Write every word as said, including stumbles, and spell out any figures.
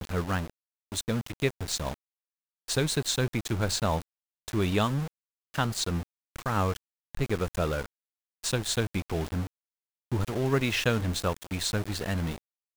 her rank, was going to give herself. So said Sophie to herself, to a young, handsome, proud pig of a fellow, so Sophie called him, who had already shown himself to be Sophie's enemy,